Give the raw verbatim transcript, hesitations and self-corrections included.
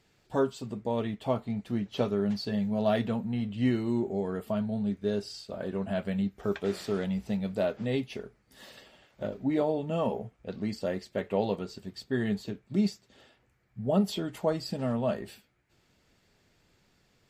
parts of the body talking to each other and saying, well, I don't need you, or if I'm only this, I don't have any purpose or anything of that nature. Uh, we all know, at least I expect all of us have experienced it at least once or twice in our life,